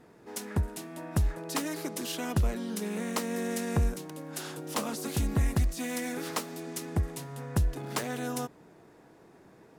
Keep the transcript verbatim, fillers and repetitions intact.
Тихо душа болит, в воздухе негатив. Ты верила